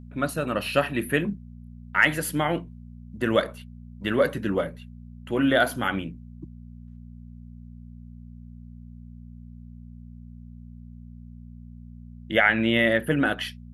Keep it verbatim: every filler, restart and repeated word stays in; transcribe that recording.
مثلا رشح لي فيلم عايز اسمعه دلوقتي دلوقتي دلوقتي، تقول لي اسمع مين؟ يعني فيلم اكشن.